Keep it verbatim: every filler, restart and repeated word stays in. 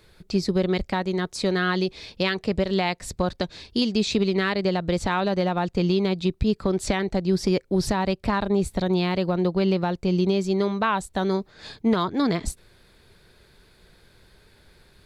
i supermercati nazionali e anche per l'export. Il disciplinare della Bresaola della Valtellina E G P consenta di us- usare carni straniere quando quelle valtellinesi non bastano? No, non è